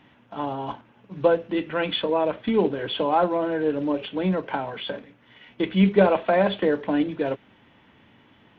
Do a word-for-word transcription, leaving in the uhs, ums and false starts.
uh, but it drinks a lot of fuel there, so I run it at a much leaner power setting. If you've got a fast airplane, you've got a